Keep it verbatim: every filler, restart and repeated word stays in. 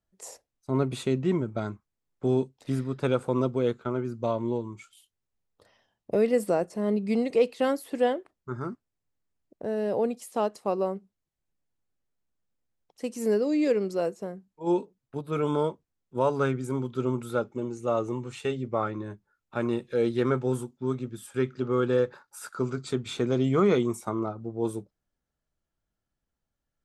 Sana bir şey diyeyim mi ben? Bu biz bu telefonla bu ekrana biz bağımlı olmuşuz. Öyle zaten. Hani günlük ekran sürem Hı hı. e, on iki saat falan. sekizinde de uyuyorum zaten. Bu bu durumu vallahi bizim bu durumu düzeltmemiz lazım. Bu şey gibi aynı. Hani e, yeme bozukluğu gibi sürekli böyle sıkıldıkça bir şeyler yiyor ya insanlar bu bozuk.